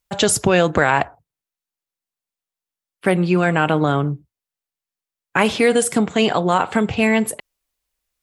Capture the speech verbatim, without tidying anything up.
such a spoiled brat. Friend, you are not alone. I hear this complaint a lot from parents.